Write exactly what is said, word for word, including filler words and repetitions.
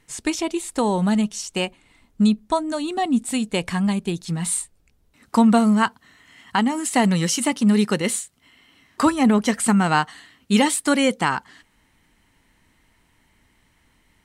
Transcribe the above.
スペシャリストをお招きして日本の今について考えていきます。こんばんは。アナウンサーの吉崎典子です。今夜のお客様はイラストレーター